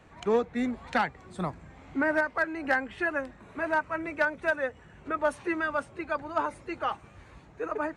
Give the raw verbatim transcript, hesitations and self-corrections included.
दो तीन स्टार्ट। सुनाओ। मैं रैपर नहीं गैंगस्टर है, मैं रैपर नहीं गैंगस्टर है, मैं बस्ती में बस्ती का बुरा हस्ती का। तेरा भाई